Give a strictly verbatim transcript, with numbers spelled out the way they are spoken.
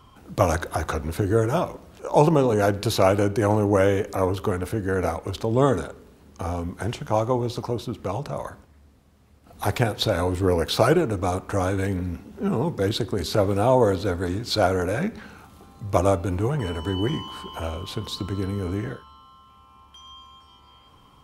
But I, I couldn't figure it out. Ultimately, I decided the only way I was going to figure it out was to learn it. Um, and Chicago was the closest bell tower. I can't say I was real excited about driving, you know, basically seven hours every Saturday, but I've been doing it every week uh, since the beginning of the year.